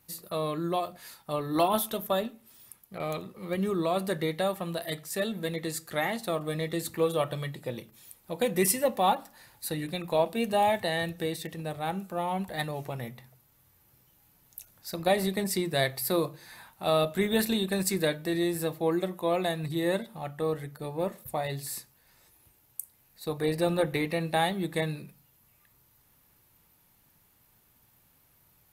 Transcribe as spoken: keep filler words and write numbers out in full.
uh, lo uh, lost a file, uh, when you lost the data from the Excel, when it is crashed or when it is closed automatically. Okay, this is a path, so you can copy that and paste it in the run prompt and open it. So guys, you can see that. So uh, previously you can see that there is a folder called, and here auto recover files. So based on the date and time, you can